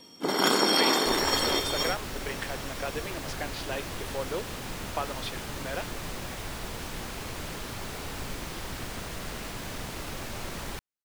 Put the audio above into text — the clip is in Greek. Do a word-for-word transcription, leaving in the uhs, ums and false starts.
στο Instagram, το Brain Hacking Academy, να μας κάνεις like και follow. Πάντα μας χαίρεται τη μέρα.